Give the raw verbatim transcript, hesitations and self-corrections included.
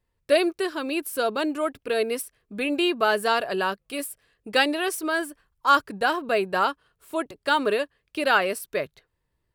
تٔمۍ تہٕ حمید صٲبن روٚٹ پرٲنِس بھنڈی بازار علاقہٕ کِس گنِرس منٛز اکھ دہ بیہ دہ فُٹ کمرٕ کِرایس پٮ۪ٹھ۔